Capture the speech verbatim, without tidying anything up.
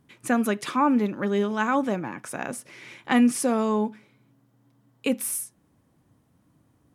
Sounds like Tom didn't really allow them access. And so it's